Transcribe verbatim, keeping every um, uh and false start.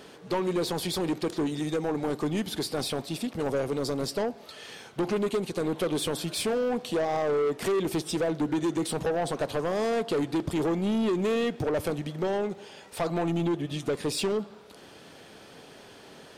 Dans le milieu de la science-fiction, il est peut-être il est évidemment le moins connu, puisque c'est un scientifique, mais on va y revenir dans un instant. Donc Lone Eken, qui est un auteur de science-fiction, qui a euh, créé le festival de B D d'Aix-en-Provence en quatre-vingt-un, qui a eu des prix Rony, Aîné, pour La fin du Big Bang, Fragments lumineux du disque d'accrétion.